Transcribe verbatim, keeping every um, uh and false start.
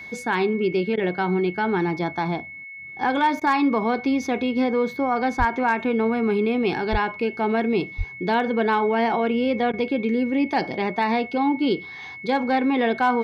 Sign भी देखिए लड़का होने का माना जाता है। अगला साइन बहुत ही सटीक है दोस्तों। अगर सातवें आठवें नौवें महीने में अगर आपके कमर में दर्द बना हुआ है और ये दर्द देखिए डिलीवरी तक रहता है, क्योंकि जब घर में लड़का हो